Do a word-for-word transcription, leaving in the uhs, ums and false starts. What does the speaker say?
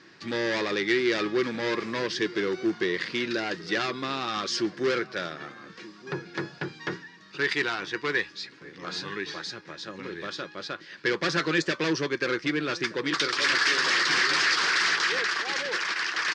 A la alegría, al buen humor, no se preocupe. Gila llama a su puerta. Soy Gila, ¿se puede? Se puede. Pasa, Luis. Pasa, pasa, hombre, pasa, pasa. Pero pasa con este aplauso que te reciben las cinco mil personas que...